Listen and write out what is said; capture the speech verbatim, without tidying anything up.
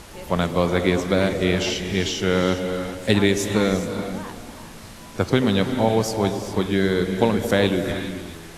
van ebbe az egészbe, és, és egyrészt, tehát hogy mondjam, ahhoz, hogy, hogy valami fejlődik,